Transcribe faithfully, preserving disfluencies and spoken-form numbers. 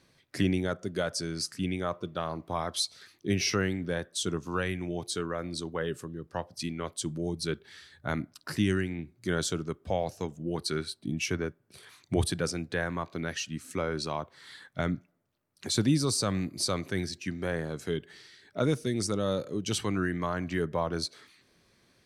cleaning out the gutters, cleaning out the downpipes, ensuring that sort of rainwater runs away from your property, not towards it, um, clearing, you know, sort of the path of water to ensure that water doesn't dam up and actually flows out. Um, so these are some some things that you may have heard. Other things that I just want to remind you about is